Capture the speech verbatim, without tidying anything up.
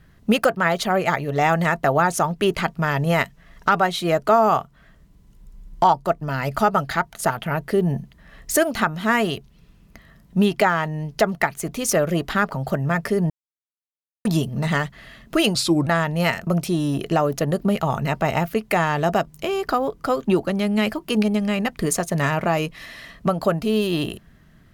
มีกฎหมายชาริอะห์อยู่แล้วนะแต่ว่าสองปีถัดมาเนี่ยอัลบาชีรก็ออกกฎหมายข้อบังคับสาธารณะขึ้นซึ่งทำให้มีการจำกัดสิทธิเสรีภาพของคนมากขึ้นผู้หญิงนะคะผู้หญิงสูนานเนี่ยบางทีเราจะนึกไม่ออกนะไปแอฟริกาแล้วแบบเอ๊ะเขาเขาอยู่กันยังไงเขากินกันยังไงนับถือศาสนาอะไรบางคนที่